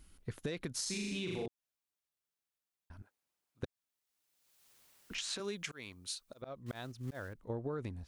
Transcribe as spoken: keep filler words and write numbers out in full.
If they could see evil, they silly dreams about man's merit or worthiness.